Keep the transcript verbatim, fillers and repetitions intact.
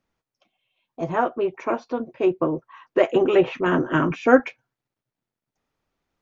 "It helped me trust in people," the Englishman answered.